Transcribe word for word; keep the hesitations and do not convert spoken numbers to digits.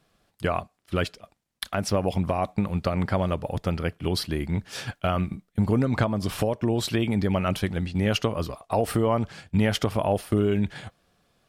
ja, vielleicht ein, zwei Wochen warten und dann kann man aber auch dann direkt loslegen. Ähm, im Grunde kann man sofort loslegen, indem man anfängt, nämlich Nährstoffe, also aufhören, Nährstoffe auffüllen